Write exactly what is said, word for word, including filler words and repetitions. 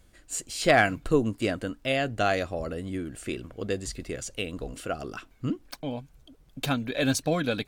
kärnpunkt egentligen, är Die Hard en julfilm? Och det diskuteras en gång för alla. Mm? Ja. Kan du, är det en spoiler eller